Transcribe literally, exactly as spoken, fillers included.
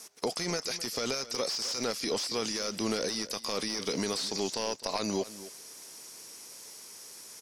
أقيمت احتفالات رأس السنة في أستراليا دون أي تقارير من السلطات عن وقوع